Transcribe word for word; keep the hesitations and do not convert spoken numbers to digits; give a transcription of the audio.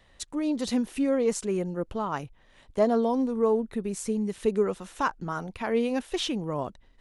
screamed at him furiously in reply. Then along the road could be seen the figure of a fat man carrying a fishing rod.